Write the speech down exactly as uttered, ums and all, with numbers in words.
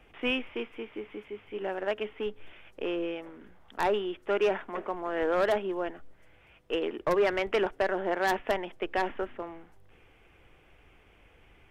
Sí, sí, sí, sí, sí, sí, sí, la verdad que sí. Eh, hay historias muy conmovedoras y bueno, eh, obviamente los perros de raza en este caso son